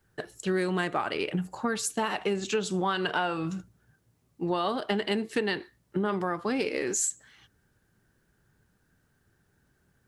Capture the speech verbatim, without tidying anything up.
through my body. And of course, that is just one of, well, an infinite number of ways.